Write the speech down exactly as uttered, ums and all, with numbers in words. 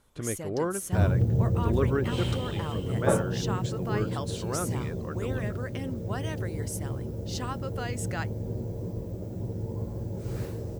To make a word emphatic, deliver it differently from the manner in which the words surrounding it are wherever delivered. And whatever you're selling, Shopify's got